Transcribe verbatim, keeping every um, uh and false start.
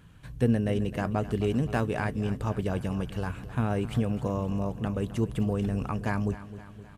tên này này cả bao tuổi nước tao vì ai miền phò bây giờ dòng mạch là hai nhom có một năm bảy chuột cho môi nâng ông ca mùi